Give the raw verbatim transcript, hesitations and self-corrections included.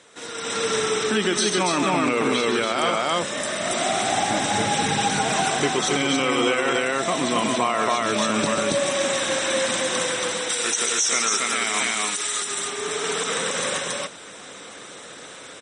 Pretty good storm coming over, so yeah. People standing over there, there. Something's on fire, fire somewhere. They're center of town.